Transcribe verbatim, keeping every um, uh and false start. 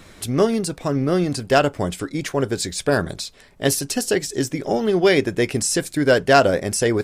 millions upon millions of data points for each one of its experiments, and statistics is the only way that they can sift through that data and say with